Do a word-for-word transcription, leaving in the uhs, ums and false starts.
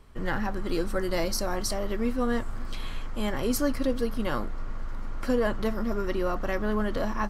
did not have a video for today, so I decided to refilm it. And I easily could have, like, you know, put a different type of video up, but I really wanted to have